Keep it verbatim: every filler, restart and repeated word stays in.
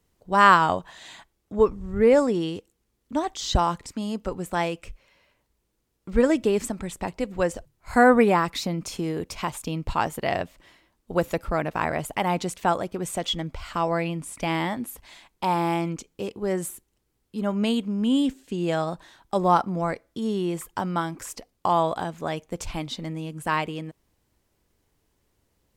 wow. What really not shocked me, but was like really gave some perspective was her reaction to testing positive with the coronavirus. And I just felt like it was such an empowering stance. And it was, you know, made me feel a lot more ease amongst all of like the tension and the anxiety and